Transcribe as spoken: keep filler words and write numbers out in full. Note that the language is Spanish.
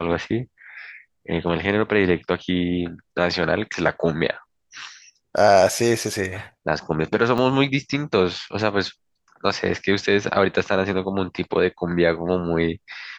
algo así. Eh, como el género predilecto aquí nacional, que es la cumbia, Ah, sí, sí, sí. las cumbias, pero somos muy distintos, o sea, pues, no sé, es que ustedes ahorita están haciendo como un tipo de cumbia como muy,